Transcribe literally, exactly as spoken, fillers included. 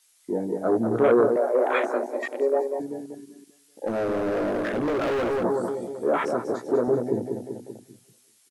يعني أو من رأيك أحسن تشكيلة؟ خلينا الأول في أحسن تشكيلة ممكن